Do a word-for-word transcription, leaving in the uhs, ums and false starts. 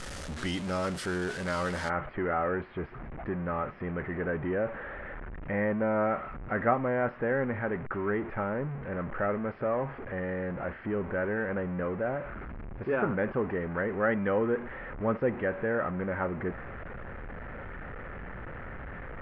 beaten on for an hour and a half, two hours just did not seem like a good idea. And uh, I got my ass there and I had a great time, and I'm proud of myself, and I feel better, and I know that. It's yeah. just a mental game, right? Where I know that once I get there, I'm going to have a good